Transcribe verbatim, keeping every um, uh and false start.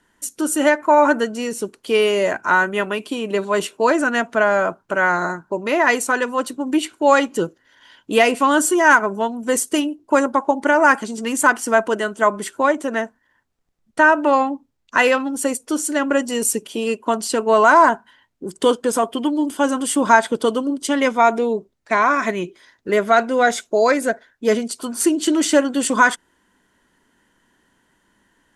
Se tu se recorda disso, porque a minha mãe que levou as coisas, né, pra, pra comer, aí só levou, tipo, um biscoito. E aí falando assim, ah, vamos ver se tem coisa pra comprar lá, que a gente nem sabe se vai poder entrar o biscoito, né? Tá bom. Aí eu não sei se tu se lembra disso, que quando chegou lá, o todo, o pessoal, todo mundo fazendo churrasco, todo mundo tinha levado carne, levado as coisas, e a gente tudo sentindo o cheiro do churrasco.